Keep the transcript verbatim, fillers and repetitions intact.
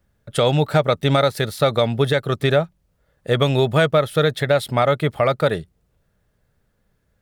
ଚୌମୁଖା ପ୍ରତିମାର ଶୀର୍ଷ ଗମ୍ବୁଜାକୃତିର ଏବଂ ଉଭୟ ପାର୍ଶ୍ୱରେ ଛିଡ଼ା ସ୍ମାରକୀ ଫଳକରେ